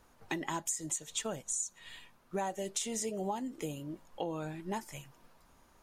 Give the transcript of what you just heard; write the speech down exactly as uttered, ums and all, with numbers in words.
an absence of choice, rather choosing one thing or nothing.